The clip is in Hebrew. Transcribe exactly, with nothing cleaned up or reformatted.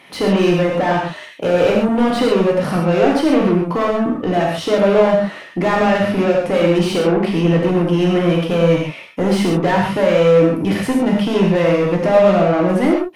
שלי ואת האמונות שלי ואת החוויות שלי, במקום לאפשר לו גם הולך להיות מישהו, כי ילדים מגיעים כאיזשהו דף יחסית נקי וטוב לעולם הזה.